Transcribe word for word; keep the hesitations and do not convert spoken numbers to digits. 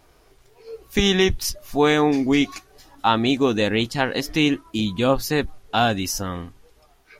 Phillips fue un Whig, amigo de Richard Steele y Joseph Addison.